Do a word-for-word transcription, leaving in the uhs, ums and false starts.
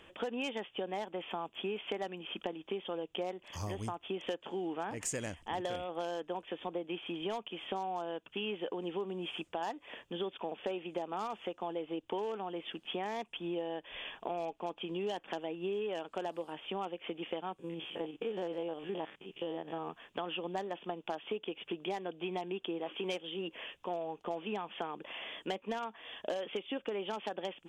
premier gestionnaire des sentiers, c'est la municipalité sur laquelle ah, le oui. sentier se trouve. Hein? Excellent. Alors, okay. euh, donc, ce sont des décisions qui sont euh, prises au niveau municipal. Nous autres, ce qu'on fait, évidemment, c'est qu'on les épaule, on les soutient, puis euh, on continue à travailler en collaboration avec ces différentes municipalités. Vous avez d'ailleurs vu l'article dans, dans le journal la semaine passée qui explique bien notre dynamique et la synergie qu'on, qu'on vit ensemble. Maintenant, euh, c'est sûr que les gens s'adressent